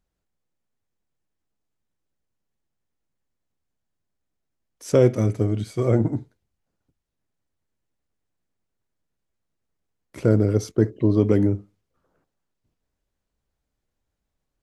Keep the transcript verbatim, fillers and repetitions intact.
Zeitalter, würde ich sagen. Kleiner respektloser Bengel.